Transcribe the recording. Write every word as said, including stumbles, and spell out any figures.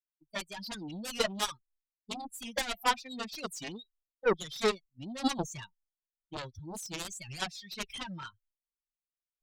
再加上您的愿望，您期待发生的事情，或者是您的梦想。有同学想要试试看吗？